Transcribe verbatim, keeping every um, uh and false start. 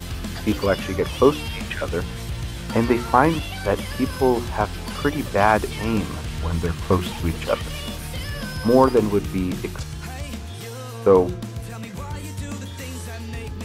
people actually get close to each other, and they find that people have pretty bad aim when they're close to each other, more than would be expected. So